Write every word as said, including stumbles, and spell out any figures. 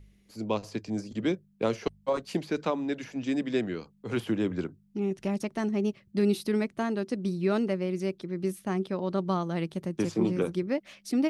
Sizin bahsettiğiniz gibi. Yani şu an kimse tam ne düşüneceğini bilemiyor. Öyle söyleyebilirim. Evet, gerçekten hani dönüştürmekten de öte bir yön de verecek gibi, biz sanki oda bağlı hareket edecekmişiz gibi. Şimdi